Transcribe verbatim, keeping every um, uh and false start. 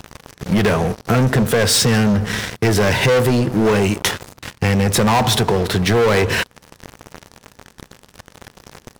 you know, unconfessed sin is a heavy weight, and it's an obstacle to joy.